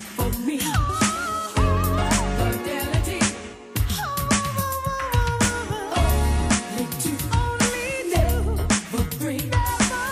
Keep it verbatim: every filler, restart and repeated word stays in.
for me. Fidelity. Only to, only never break.